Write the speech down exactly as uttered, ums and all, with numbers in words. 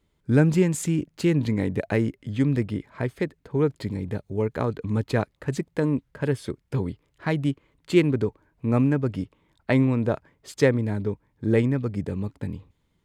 ꯂꯝꯖꯦꯟꯁꯤ ꯆꯦꯟꯗ꯭ꯔꯤꯉꯩꯗ ꯑꯩ ꯌꯨꯝꯗꯒꯤ ꯍꯥꯏꯐꯦꯠ ꯊꯣꯛꯂꯛꯇ꯭ꯔꯤꯉꯩꯗ ꯋꯔꯛ ꯑꯥꯎꯠ ꯃꯆꯥ ꯈꯖꯤꯛꯇꯪ ꯈꯔꯁꯨ ꯇꯧꯏ ꯍꯥꯏꯗꯤ ꯆꯦꯟꯕꯗꯣ ꯉꯝꯅꯕꯒꯤ ꯑꯩꯉꯣꯟꯗ ꯁ꯭ꯇꯦꯃꯤꯅꯥꯗꯣ ꯂꯩꯅꯕꯒꯤꯗꯃꯛꯇꯅꯤ꯫